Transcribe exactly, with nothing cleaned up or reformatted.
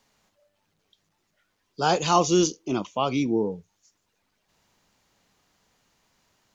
Lighthouses in a foggy world.